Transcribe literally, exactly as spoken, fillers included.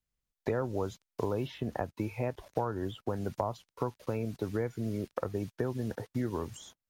There was elation at the headquarters when the boss proclaimed the revenue of a billion heroes.